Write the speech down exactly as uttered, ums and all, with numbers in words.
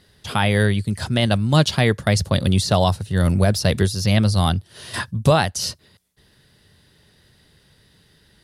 higher. You can command a much higher price point when you sell off of your own website versus Amazon. But